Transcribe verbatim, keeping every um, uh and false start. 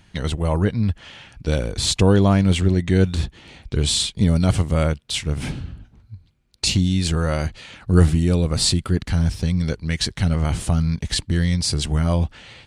It was well written. The storyline was really good. There's, you know, enough of a sort of tease or a reveal of a secret kind of thing that makes it kind of a fun experience as well.